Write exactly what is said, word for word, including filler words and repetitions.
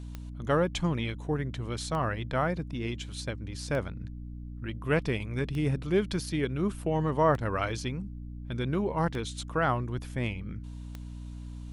Ugaratoni, according to Vasari, died at the age of seventy-seven, regretting that he had lived to see a new form of art arising and the new artists crowned with fame.